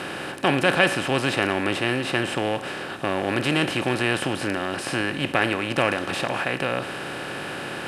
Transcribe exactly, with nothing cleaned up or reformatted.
那我们在开始说之前呢，我们先先说，呃，我们今天提供这些数字呢，是一般有一到两个小孩的